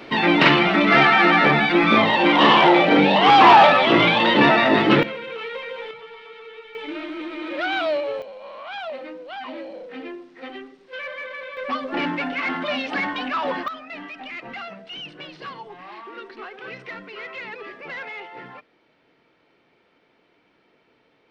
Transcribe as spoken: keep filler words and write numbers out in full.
Looks like he's got me again. Mammy!